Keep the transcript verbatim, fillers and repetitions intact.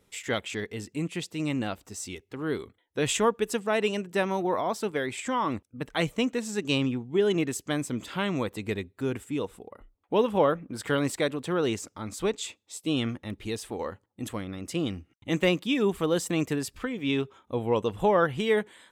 structure is interesting enough to see it through. The short bits of writing in the demo were also very strong, but I think this is a game you really need to spend some time with to get a good feel for. World of Horror is currently scheduled to release on Switch, Steam, and P S four in twenty nineteen. And thank you for listening to this preview of World of Horror here